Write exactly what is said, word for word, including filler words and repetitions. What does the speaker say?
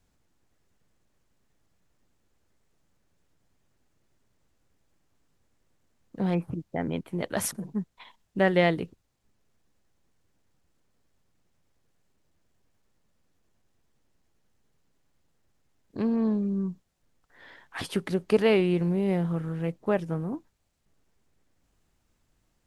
Ay, sí, también tienes razón. Dale, dale. Mm, Ay, yo creo que revivir mi mejor recuerdo, ¿no?